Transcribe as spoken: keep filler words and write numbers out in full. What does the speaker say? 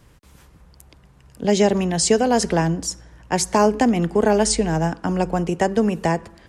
La germinació de les glans està altament correlacionada amb la quantitat d'humitat